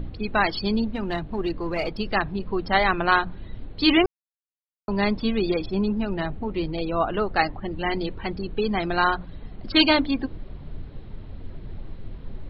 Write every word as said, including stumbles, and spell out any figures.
ပြည်ပရင်းနှီးမြှုပ်နှံမှုတွေကိုပဲအဓိကမှီခိုကြရမလားပြည်တွင်းလုပ်ငန်းကြီးတွေရဲ့ရင်းနှီးမြှုပ်နှံမှုတွေနဲ့ရောအလို့အကိုင်ခွင့်လန်းတွေဖန်တီးပေးနိုင်မလားအခြေခံပြည်သူ